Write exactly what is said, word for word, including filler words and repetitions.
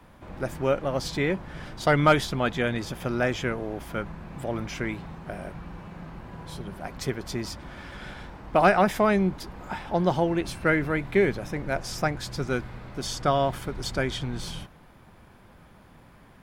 Left work last year, so most of my journeys are for leisure or for voluntary uh, sort of activities. But I, I find, on the whole, it's very, very good. I think that's thanks to the, the staff at the stations